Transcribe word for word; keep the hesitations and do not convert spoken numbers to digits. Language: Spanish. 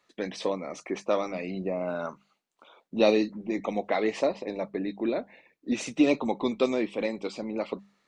personas que estaban ahí ya, ya de, de como cabezas en la película, y sí tiene como que un tono diferente. O sea, a mí la